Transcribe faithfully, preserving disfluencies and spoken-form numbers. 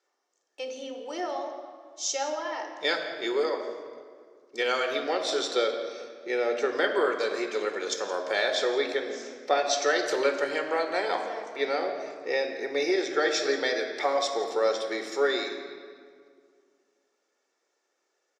And he will show up. Yeah, he will. You know, and he wants us to, you know, to remember that he delivered us from our past so we can find strength to live for him right now, you know. And, I mean, he has graciously made it possible for us to be free